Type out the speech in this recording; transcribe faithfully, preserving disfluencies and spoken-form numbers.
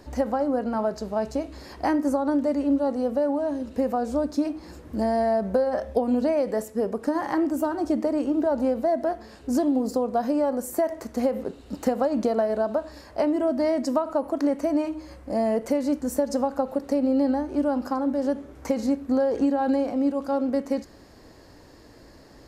تهوای ورناوچوا که امتزانن دری امرادیه و پیواجو که به اونره دست بکه امتزانه که دری امرادیه و به ظلم و زوردهی لسر تهوای گلای رابه امیرو ده جواکا کرد لتنی تجیت لسر جواکا کرد تنی نه ایرو امکانم بجد تجیت ل ایرانی امیرو کان به تج